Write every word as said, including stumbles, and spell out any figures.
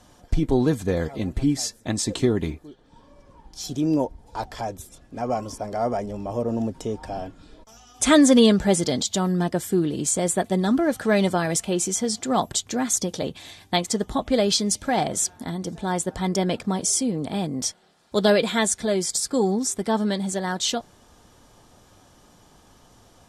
People live there in peace and security. Tanzanian President John Magufuli says that the number of coronavirus cases has dropped drastically thanks to the population's prayers, and implies the pandemic might soon end. Although it has closed schools, the government has allowed shops